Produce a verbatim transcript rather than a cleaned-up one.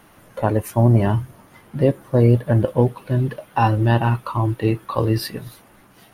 California, they played in the Oakland Alameda County Coliseum.